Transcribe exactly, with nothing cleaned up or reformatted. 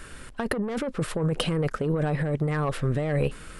I could never perform mechanically what I heard now from Very.